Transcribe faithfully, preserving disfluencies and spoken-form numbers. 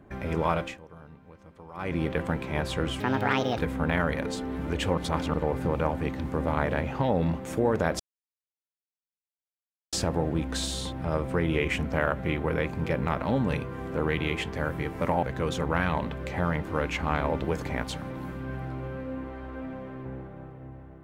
A lot of children with a variety of different cancers from a variety of different areas. The Children's Hospital of Philadelphia can provide a home for that several weeks of radiation therapy where they can get not only the radiation therapy, but all that goes around caring for a child with cancer.